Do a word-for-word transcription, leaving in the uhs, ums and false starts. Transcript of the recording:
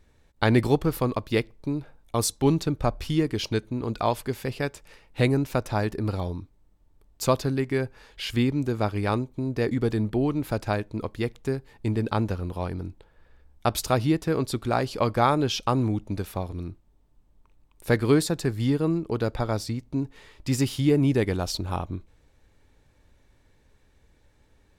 Eine Gruppe von Objekten, aus buntem Papier geschnitten und aufgefächert, hängen verteilt im Raum. Zottelige, schwebende Varianten der über den Boden verteilten Objekte in den anderen Räumen. Abstrahierte und zugleich organisch anmutende Formen. Vergrößerte Viren oder Parasiten, die sich hier niedergelassen haben.